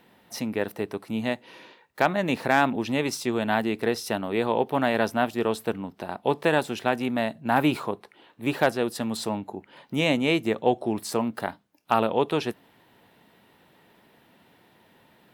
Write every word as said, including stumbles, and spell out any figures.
Ratzinger v tejto knihe. Kamenný chrám už nevystihuje nádej kresťanov, jeho opona je raz navždy roztrhnutá. Odteraz už hľadíme na východ, k vychádzajúcemu slnku. Nie, nejde o kult slnka, ale o to, že